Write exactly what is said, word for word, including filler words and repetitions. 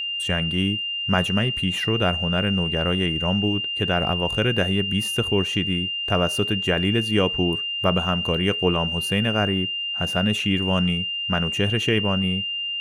جنگی مجمعی پیشرو در هنر نوگرای ایران بود که در اواخر دهه بیست خورشیدی توسط جلیل ضیاپور و به همکاری غلام حسین غریب، حسن شیروانی، منوچهر شیبانی